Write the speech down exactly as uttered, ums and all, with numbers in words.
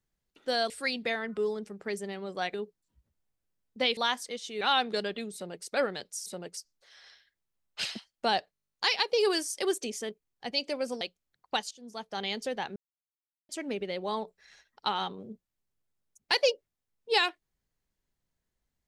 the freed Baron Boulin from prison and was like, they last issue, I'm gonna do some experiments, some ex but I, I think it was it was decent. I think there was like questions left unanswered that answered, maybe they won't. Um I think yeah.